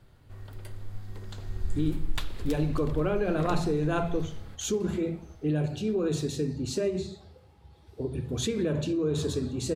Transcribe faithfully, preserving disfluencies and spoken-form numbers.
Y, y al incorporarle a la base de datos surge el archivo de sesenta y seis, o el posible archivo de sesenta y seis,